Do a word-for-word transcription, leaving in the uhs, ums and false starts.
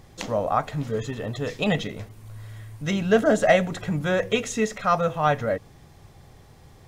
cholesterol are converted into energy. The liver is able to convert excess carbohydrate